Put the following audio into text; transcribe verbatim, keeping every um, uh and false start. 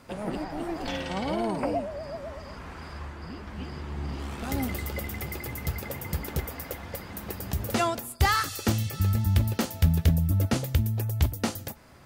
Don't stop.